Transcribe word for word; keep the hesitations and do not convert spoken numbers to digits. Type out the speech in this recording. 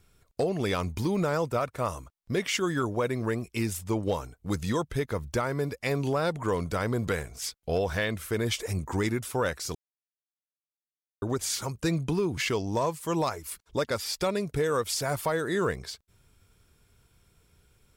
Only on Blue Nile dot com. Make sure your wedding ring is the one with your pick of diamond and lab-grown diamond bands, all hand-finished and graded for excellence. With something blue she'll love for life, like a stunning pair of sapphire earrings.